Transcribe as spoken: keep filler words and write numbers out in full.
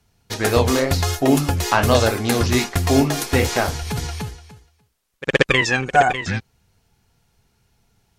w punt another music punt t k. Presenta.